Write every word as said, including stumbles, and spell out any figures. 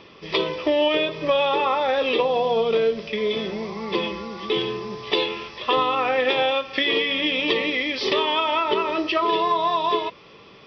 with my Lord and King.